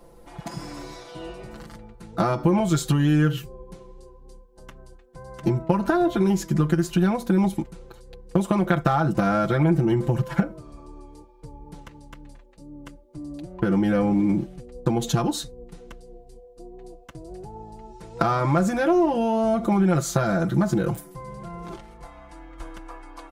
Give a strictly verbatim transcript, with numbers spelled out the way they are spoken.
Ah, podemos destruir... ¿Importa, Renis? Que lo que destruyamos tenemos... Estamos jugando carta alta, realmente no importa. Pero mira, un... ¿somos chavos? Ah, ¿más dinero o como viene al azar? Más dinero.